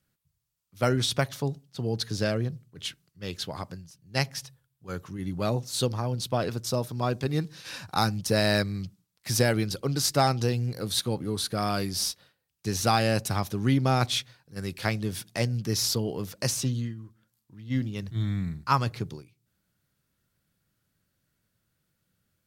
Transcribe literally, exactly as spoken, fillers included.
very respectful towards Kazarian, which makes what happens next work really well, somehow in spite of itself, in my opinion. And um, Kazarian's understanding of Scorpio Sky's desire to have the rematch, and then they kind of end this sort of S C U reunion mm. amicably.